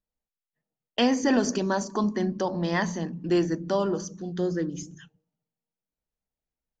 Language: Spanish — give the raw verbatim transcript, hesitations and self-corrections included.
Es de los que más contento me hacen desde todos los puntos de vista.